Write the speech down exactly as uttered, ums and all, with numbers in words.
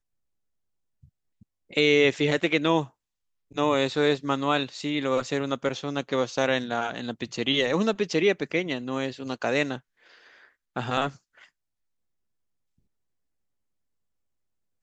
Eh, fíjate que no, no, eso es manual, sí, lo va a hacer una persona que va a estar en la, en la pizzería. Es una pizzería pequeña, no es una cadena. Ajá.